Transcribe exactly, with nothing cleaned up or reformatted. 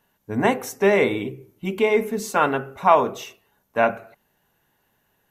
The next day he gave his son a pouch that